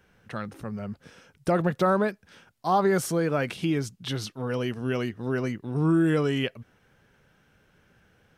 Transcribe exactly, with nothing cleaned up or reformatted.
return from them. Doug McDermott, obviously, like, he is just really, really, really, really